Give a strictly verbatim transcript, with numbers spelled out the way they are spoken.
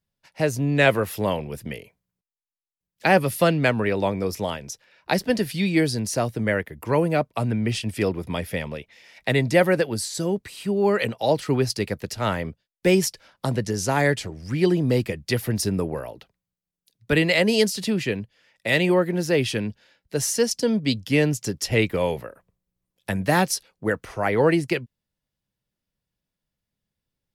has never flown with me. I have a fun memory along those lines. I spent a few years in South America growing up on the mission field with my family, an endeavor that was so pure and altruistic at the time, based on the desire to really make a difference in the world. But in any institution, any organization, the system begins to take over. And that's where priorities get